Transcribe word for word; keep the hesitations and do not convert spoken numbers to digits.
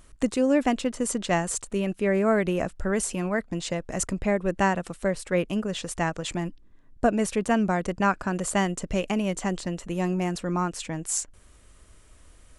The jeweler ventured to suggest the inferiority of Parisian workmanship as compared with that of a first-rate English establishment, but Mister Dunbar did not condescend to pay any attention to the young man's remonstrance.